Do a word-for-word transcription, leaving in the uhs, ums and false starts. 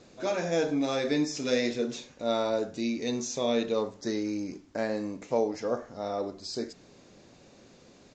Gone ahead and I've insulated uh, the inside of the enclosure uh, with the six